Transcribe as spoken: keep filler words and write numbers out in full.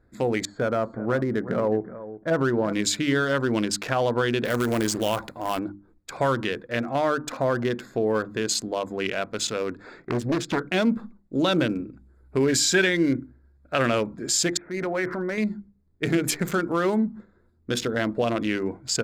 fully set up, ready to go. Everyone is here, everyone is calibrated, everyone is locked on target. And our target for this lovely episode is Mister Emp Lemon, who is sitting, I don't know, six feet away from me in a different room. Mister Emp, why don't you say